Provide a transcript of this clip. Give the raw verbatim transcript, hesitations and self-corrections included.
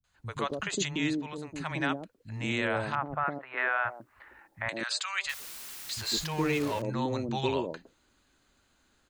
We've got, got Christian News Bulletin coming up near uh, half past the hour, and our story is the story of Norman Borlaug.